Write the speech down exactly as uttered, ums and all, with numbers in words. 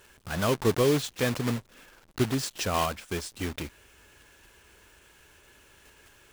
I now propose, gentlemen, to discharge this duty.